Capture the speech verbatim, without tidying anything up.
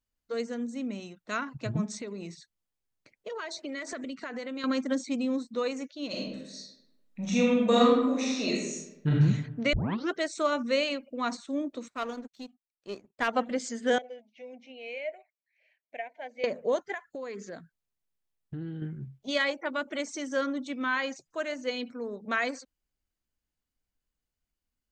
dois anos e meio, tá? Que Uhum. aconteceu isso. Eu acho que nessa brincadeira minha mãe transferiu uns dois mil e quinhentos de um banco X. Uhum. Depois a pessoa veio com o assunto falando que estava precisando de um dinheiro para fazer outra coisa. Hum. E aí estava precisando de mais, por exemplo, mais